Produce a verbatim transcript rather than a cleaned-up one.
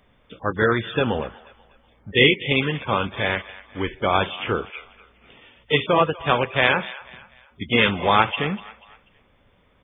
are very similar. They came in contact with God's church. They saw the telecast, began watching,